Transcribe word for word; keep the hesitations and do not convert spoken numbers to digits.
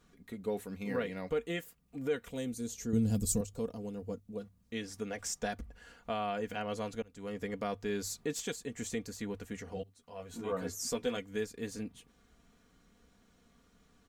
could go from here, right. you know. But if their claims is true and they have the source code, I wonder what, what is the next step. Uh, if Amazon's going to do anything about this, it's just interesting to see what the future holds. Obviously, because right. something like this isn't.